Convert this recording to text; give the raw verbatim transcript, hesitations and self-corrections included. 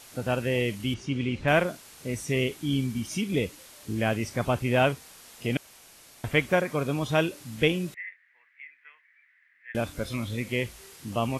tratar de visibilizar ese invisible, la discapacidad que no afecta, recordemos, al veinte por ciento de las personas. Así que vamos